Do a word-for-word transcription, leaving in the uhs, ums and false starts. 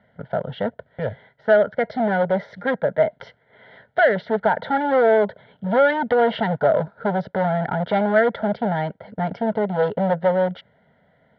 the fellowship. Yeah. So let's get to know this group a bit. First, we've got twenty-year-old Yuri Doroshenko, who was born on January twenty-ninth, nineteen thirty-eight, in the village